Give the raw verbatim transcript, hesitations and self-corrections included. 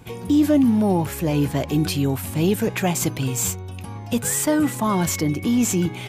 even more flavour into your favourite recipes. It's so fast and easy